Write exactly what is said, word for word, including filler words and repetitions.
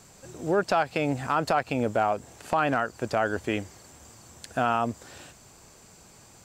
we're talking, I'm talking about fine art photography. Um,